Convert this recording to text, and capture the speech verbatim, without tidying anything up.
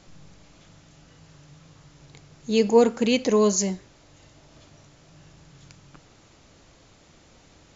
егор крид розы